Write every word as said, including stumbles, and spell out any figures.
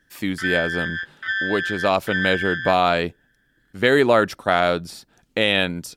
enthusiasm, which is often measured by very large crowds and